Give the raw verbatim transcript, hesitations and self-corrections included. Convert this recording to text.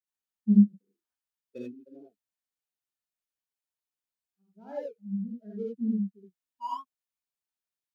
Mm. Right. Mm.